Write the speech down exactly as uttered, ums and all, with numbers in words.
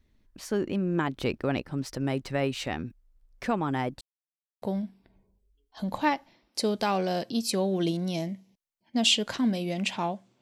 absolutely magic when it comes to motivation. Come on, Ed. 很快就到了一九五零年，那是抗美援朝，